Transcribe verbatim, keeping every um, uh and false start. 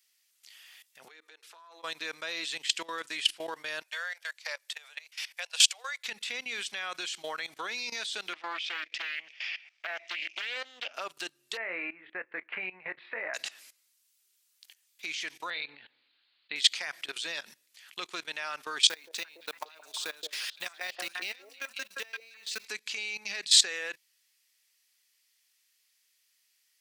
And we have been following the amazing story of these four men during their captivity. And the story continues now this morning, bringing us into verse eighteen, at the end of the days that the king had said he should bring these captives in. Look with me now in verse eighteen. The Bible says, now at the end of the days that the king had said,